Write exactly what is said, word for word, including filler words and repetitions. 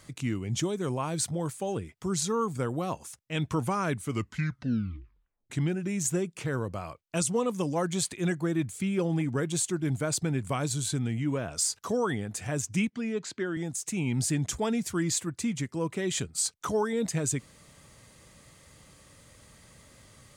you enjoy their lives more fully, preserve their wealth, and provide for the people, communities they care about. As one of the largest integrated fee-only registered investment advisors in the U S, Corient has deeply experienced teams in twenty-three strategic locations. Corient has a